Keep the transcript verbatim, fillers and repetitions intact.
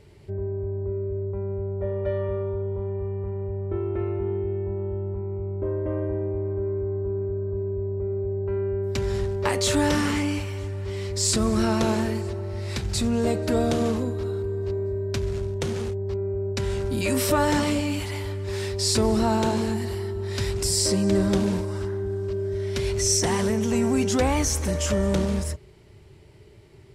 I try so hard to let go. You fight so hard to say no. Silently we dress the truth.